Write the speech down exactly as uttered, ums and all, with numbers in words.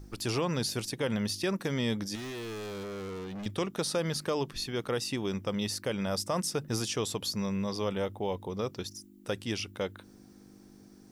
протяженный, с вертикальными стенками, где не только сами скалы по себе красивые, но там есть скальные останцы, из-за чего, собственно, назвали Аку-Аку, да, то есть такие же, как